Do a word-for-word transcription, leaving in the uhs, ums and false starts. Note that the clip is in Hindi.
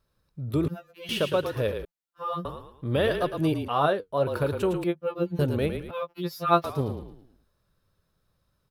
दुल्हन की शपथ है, मैं अपनी आय और खर्चों के प्रबंधन में आपके साथ हूँ।